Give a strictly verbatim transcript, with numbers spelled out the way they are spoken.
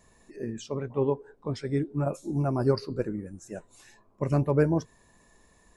eh, sobre todo conseguir una, una mayor supervivencia. Por tanto, vemos